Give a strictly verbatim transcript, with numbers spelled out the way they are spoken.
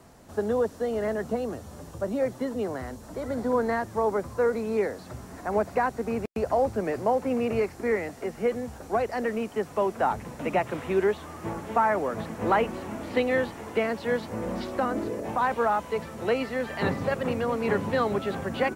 the newest thing in entertainment. But here at Disneyland, they've been doing that for over thirty years. And what's got to be the ultimate multimedia experience is hidden right underneath this boat dock. They got computers, fireworks, lights, singers, dancers, stunts, fiber optics, lasers, and a seventy millimeter film which is projected